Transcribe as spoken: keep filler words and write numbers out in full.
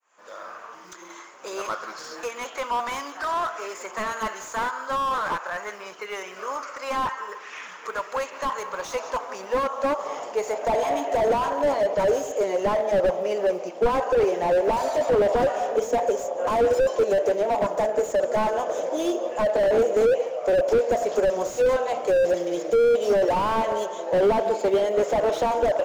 Eh, en este momento eh, se están analizando a través del Ministerio de Industria propuestas de proyectos pilotos que se estarían instalando en el país en el año dos mil veinticuatro y en adelante, por lo cual es, es algo que lo tenemos bastante cercano, y a través de propuestas y promociones que desde el Ministerio, la ANI, el LATU se vienen desarrollando,